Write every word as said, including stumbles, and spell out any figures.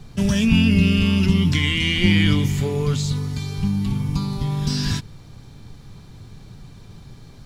Wind gale force